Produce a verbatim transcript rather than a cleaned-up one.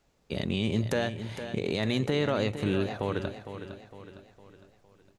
يعني انت يعني انت ايه رأيك في الحوار ده؟